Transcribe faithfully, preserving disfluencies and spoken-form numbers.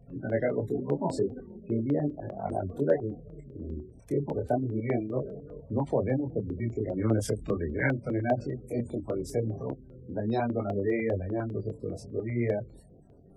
Entender acá un concepto, que hoy día a la altura que el tiempo que estamos viviendo, no podemos permitir que camiones excepto de gran tonelaje entren por el centro, dañando la vereda, dañando la ciclovía.